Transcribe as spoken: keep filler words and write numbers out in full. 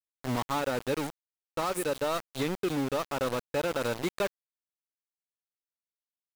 ಮಹಾರಾಜರು ಸಾವಿರದ ಎಂಟುನೂರ ಅರವತ್ತೆರಡರಲ್ಲಿ ಕಟ್ಟ